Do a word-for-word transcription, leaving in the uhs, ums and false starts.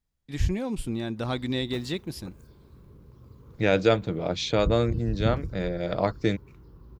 Düşünüyor musun? Yani daha güneye gelecek misin? Geleceğim tabii. Aşağıdan ineceğim. Ee, Akdeniz